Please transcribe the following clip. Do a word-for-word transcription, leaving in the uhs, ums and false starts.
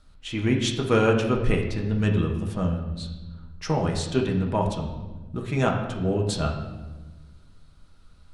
She reached the verge of a pit in the middle of the ferns. Troy stood in the bottom, looking up towards her.